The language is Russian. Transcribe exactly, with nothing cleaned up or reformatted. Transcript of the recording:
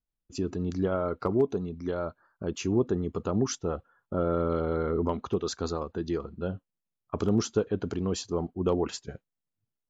это не для кого-то, не для чего-то, не потому что э, вам кто-то сказал это делать, да, а потому что это приносит вам удовольствие.